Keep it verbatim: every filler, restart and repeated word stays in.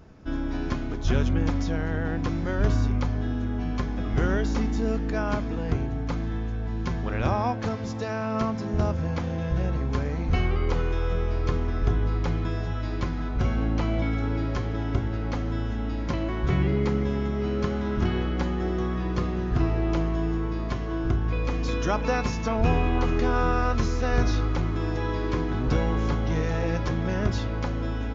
But judgment turned to mercy, and mercy took our blame. When it all comes down to loving anyway. So drop that stone of condescension.